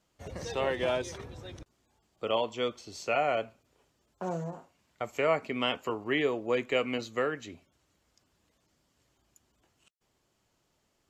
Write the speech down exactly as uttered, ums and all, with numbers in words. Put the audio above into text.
Sorry, guys. But all jokes aside, uh, I feel like it might for real wake up Miss Virgie.